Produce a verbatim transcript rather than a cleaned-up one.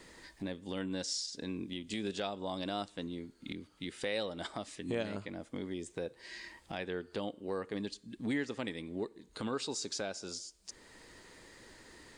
And I've learned this, and you do the job long enough and you, you, you fail enough and yeah. you make enough movies that either don't work. I mean, there's, weird's a funny thing. Commercial success is